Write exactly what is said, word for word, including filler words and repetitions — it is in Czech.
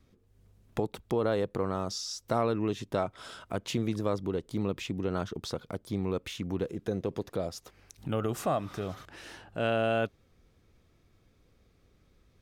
podpora je pro nás stále důležitá a čím víc vás bude, tím lepší bude náš obsah a tím lepší bude i tento podcast. No doufám, to. Uh...